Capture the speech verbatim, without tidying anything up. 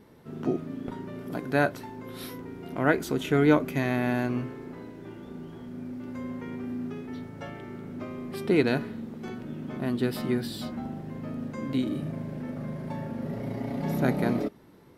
like that. Alright, so Chariot can stay there and just use the second